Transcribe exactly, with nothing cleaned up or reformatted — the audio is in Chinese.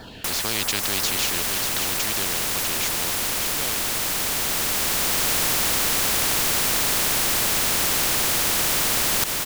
所以这对其实独居的人或者说需要。